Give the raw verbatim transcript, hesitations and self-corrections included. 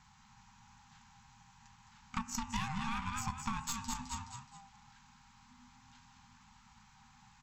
Тебе нравится тачить?